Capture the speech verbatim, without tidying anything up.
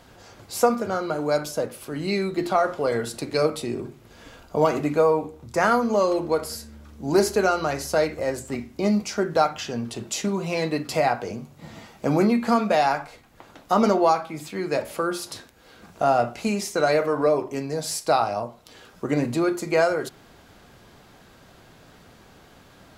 something on my website for you guitar players to go to. I want you to go download what's listed on my site as the introduction to two-handed tapping. And when you come back, I'm going to walk you through that first uh, piece that I ever wrote in this style. We're going to do it together.